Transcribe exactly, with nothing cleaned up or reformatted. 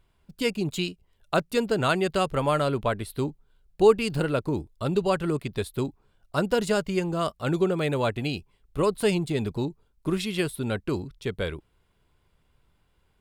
ప్రత్యేకించి అత్యంత నాణ్యతా ప్రమాణాలు పాటిస్తూ, పోటీధరలకు అందుబాటులోకి తెస్తూ, అంతర్జాతీయంగా అనుగుణమైనవాటిని ప్రోత్సహించేందుకు కృషి చేస్తున్నట్టు చెప్పారు.